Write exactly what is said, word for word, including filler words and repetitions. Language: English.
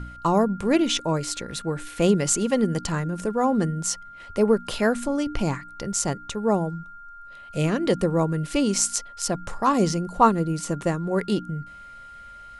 Our British oysters were famous even in the time of the Romans. They were carefully packed and sent to Rome. And at the Roman feasts, surprising quantities of them were eaten.